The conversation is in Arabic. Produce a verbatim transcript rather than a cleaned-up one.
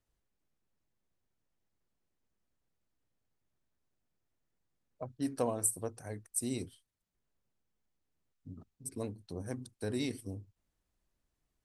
اكيد طبعا استفدت حاجات كتير. اصلا كنت بحب التاريخ يعني.